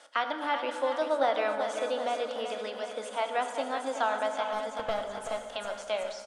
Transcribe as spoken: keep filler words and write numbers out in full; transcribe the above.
Adam had refolded the letter and was sitting meditatively with his head resting on his arm as I headed to bed when Seth came upstairs.